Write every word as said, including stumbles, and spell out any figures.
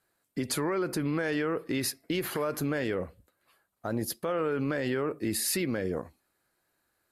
Its relative major is E-flat major, and its parallel major is C major.